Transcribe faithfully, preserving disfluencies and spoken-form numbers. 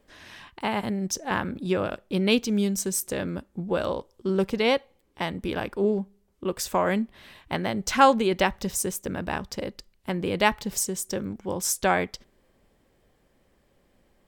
And um, your innate immune system will look at it and be like, oh, looks foreign, and then tell the adaptive system about it. And the adaptive system will start